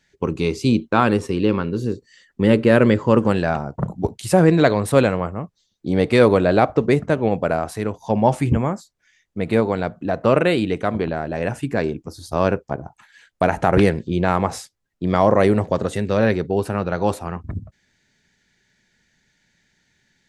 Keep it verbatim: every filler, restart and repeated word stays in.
porque sí, estaba en ese dilema, entonces me voy a quedar mejor con la, quizás vende la consola nomás, ¿no? Y me quedo con la laptop esta como para hacer home office nomás, me quedo con la, la torre y le cambio la, la gráfica y el procesador para, para estar bien y nada más. Y me ahorro ahí unos cuatrocientos dólares que puedo usar en otra cosa, ¿o no?